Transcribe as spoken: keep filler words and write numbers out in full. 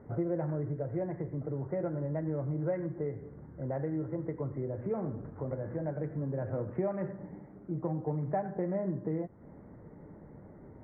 A partir de las modificaciones que se introdujeron en el año dos mil veinte en la ley de urgente consideración con relación al régimen de las adopciones y concomitantemente